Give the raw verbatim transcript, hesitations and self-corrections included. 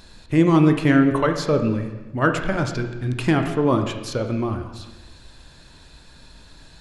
came on the cairn quite suddenly, marched past it, and camped for lunch at Seven Miles.